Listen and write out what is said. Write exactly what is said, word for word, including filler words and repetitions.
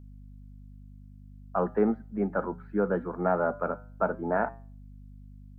El temps d'interrupció de jornada per, per dinar